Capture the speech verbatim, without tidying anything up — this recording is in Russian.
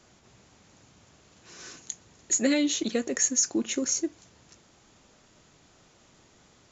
Знаешь, я так соскучился.